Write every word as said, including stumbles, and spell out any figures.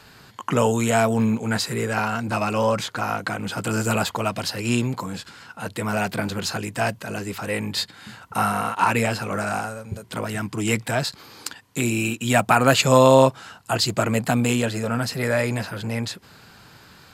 Clouia un, una sèrie de, de valors que, que nosaltres des de l'escola perseguim, com és el tema de la transversalitat a les diferents uh, àrees a l'hora de, de treballar en projectes, i, i a part d'això els hi permet també i els hi dona una sèrie d'eines als nens